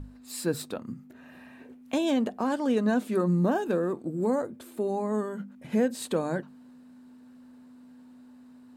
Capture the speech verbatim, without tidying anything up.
system. And oddly enough, your mother worked for Head Start.